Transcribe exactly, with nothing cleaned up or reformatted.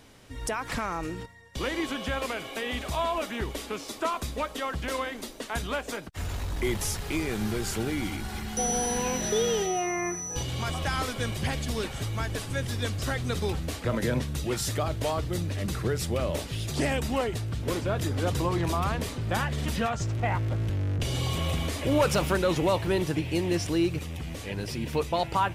dot com. Ladies and gentlemen, I need all of you to stop what you're doing and listen. It's In This League. They're here. My style is impetuous. My defense is impregnable. Come again? With Scott Bogman and Chris Welsh. Can't wait. What does that do? Did that blow your mind? That just happened. What's up, friendos? Welcome into the In This League Fantasy Football Podcast.